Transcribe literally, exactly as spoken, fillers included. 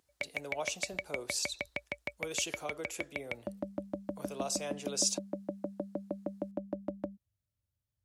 in the Washington Post, or the Chicago Tribune, or the Los Angeles Times.